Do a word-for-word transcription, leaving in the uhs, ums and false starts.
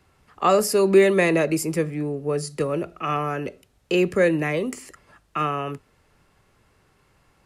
Also, bear in mind that this interview was done on April ninth, um,